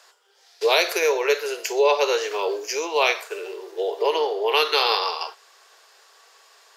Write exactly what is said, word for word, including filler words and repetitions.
라이크의 원래 뜻은 좋아하다지만 would you like는 뭐 너는 원하나